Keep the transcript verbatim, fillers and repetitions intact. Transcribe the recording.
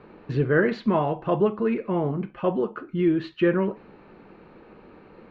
It is a very small, publicly owned, public-use general